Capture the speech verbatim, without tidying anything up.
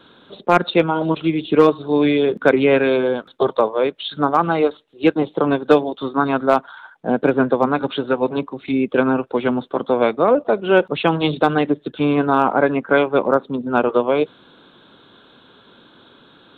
Wsparcie ma umożliwić rozwój kariery sportowej. Przyznawane jest z jednej strony w dowód uznania dla prezentowanego przez zawodników i trenerów poziomu sportowego, ale także osiągnięć w danej dyscyplinie na arenie krajowej oraz międzynarodowej.